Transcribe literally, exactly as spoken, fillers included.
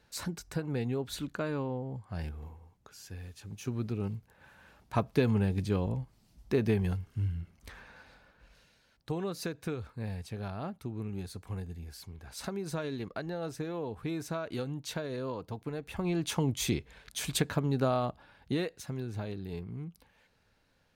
산뜻한 메뉴 없을까요? 아유, 글쎄, 참 주부들은 밥 때문에, 그죠? 때 되면. 음. 도넛 세트, 네, 제가 두 분을 위해서 보내드리겠습니다. 삼이사일 님, 안녕하세요. 회사 연차예요. 덕분에 평일 청취 출첵합니다. 예, 삼이사일 님.